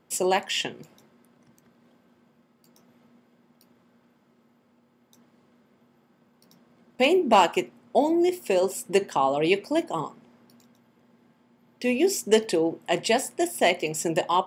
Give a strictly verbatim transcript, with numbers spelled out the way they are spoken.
selection. Paint bucket only fills the color you click on. To use the tool, adjust the settings in the